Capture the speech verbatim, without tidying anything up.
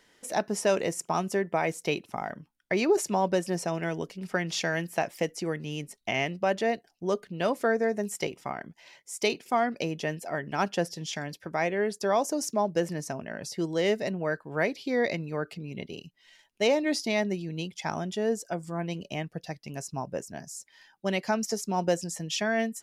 This episode is sponsored by State Farm. Are you a small business owner looking for insurance that fits your needs and budget? Look no further than State Farm. State Farm agents are not just insurance providers, they're also small business owners who live and work right here in your community. They understand the unique challenges of running and protecting a small business. When it comes to small business insurance,